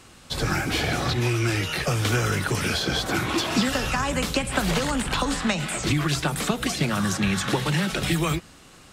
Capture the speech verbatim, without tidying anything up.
Mister Renfield, you want to make a very good assistant. You're the guy that gets the villain's Postmates. If you were to stop focusing on his needs, what would happen? He won't.